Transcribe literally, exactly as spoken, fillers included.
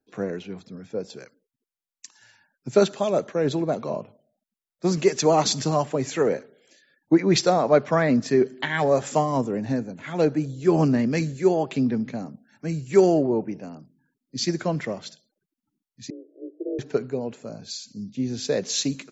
prayer, as we often refer to it. The first part of that prayer is all about God. It doesn't get to us until halfway through it. We, we start by praying to our Father in heaven. Hallowed be your name. May your kingdom come. May your will be done. You see the contrast? You see, we always put God first. And Jesus said, seek